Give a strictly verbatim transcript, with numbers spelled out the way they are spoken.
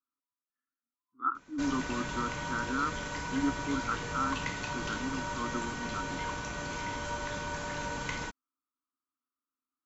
وقتی او را بازداشت کردم روی پل از اشک به زمین افتاده و می‌نالیدم.